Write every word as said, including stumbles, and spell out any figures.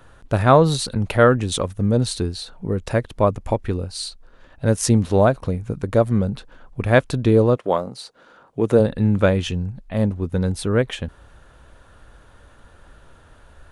The houses and carriages of the ministers were attacked by the populace, and it seemed likely that the government would have to deal at once with an invasion and with an insurrection.